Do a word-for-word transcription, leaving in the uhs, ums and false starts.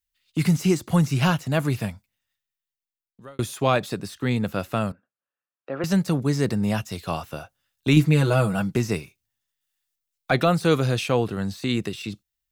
You can see its pointy hat and everything. Rose swipes at the screen of her phone. There isn't a wizard in the attic, Arthur. Leave me alone, I'm busy. I glance over her shoulder and see that she's